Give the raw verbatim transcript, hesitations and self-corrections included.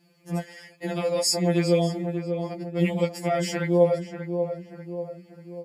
Én azt hiszem, hogy ez a nyugat válsága